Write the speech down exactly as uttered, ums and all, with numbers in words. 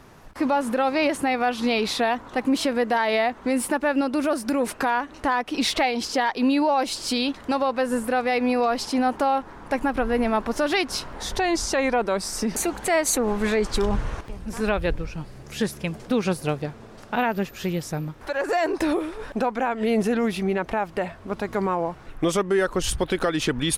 Chyba zdrowie jest najważniejsze, tak mi się wydaje, więc na pewno dużo zdrówka, tak, i szczęścia, i miłości, no bo bez zdrowia i miłości, no to tak naprawdę nie ma po co żyć. Szczęścia i radości. Sukcesu w życiu. Zdrowia dużo, wszystkim, dużo zdrowia, a radość przyjdzie sama. Prezentów. Dobra między ludźmi, naprawdę, bo tego mało. No żeby jakoś spotykali się bliscy.